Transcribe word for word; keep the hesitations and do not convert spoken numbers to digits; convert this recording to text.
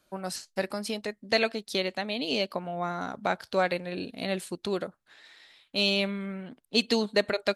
uno ser consciente de lo que quiere también y de cómo va, va a actuar en el, en el futuro. Em, ¿y tú, de pronto,